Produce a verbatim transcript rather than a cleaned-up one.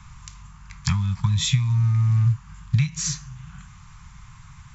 I will consume dates